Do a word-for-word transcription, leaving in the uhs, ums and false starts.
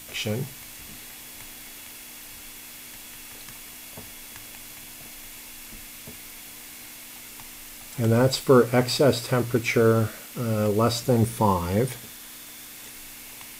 action. And that's for excess temperature uh, less than five.